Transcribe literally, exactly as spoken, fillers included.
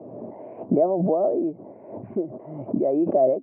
Leva bola e... e aí, cara, é